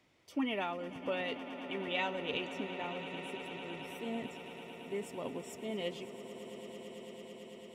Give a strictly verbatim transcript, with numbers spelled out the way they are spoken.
twenty dollars, but in reality eighteen dollars and sixty-three cents. This is what was spent as you